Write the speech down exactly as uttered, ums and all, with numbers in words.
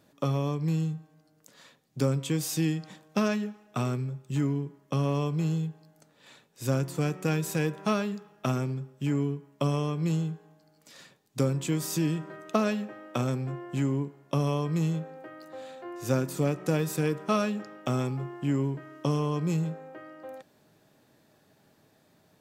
army. Don't you see I am your army? That's what I said, I am your army. Don't you see I am your army? That's what I said, I am your army.